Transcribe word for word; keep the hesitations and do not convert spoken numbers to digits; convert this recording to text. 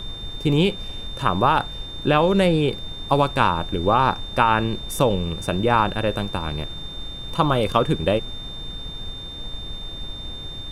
ทีนี้ถามว่าแล้วในอวกาศหรือว่าการส่งสัญญาณอะไรต่างๆเนี่ยทำไมเขาถึงได้